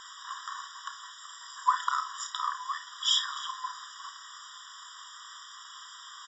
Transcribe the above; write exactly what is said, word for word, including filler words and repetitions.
Ольга, второй сезон.